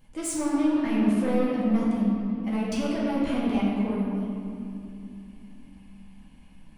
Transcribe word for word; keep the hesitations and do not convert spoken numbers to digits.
This morning I am afraid of nothing, and I take up my pen again accordingly.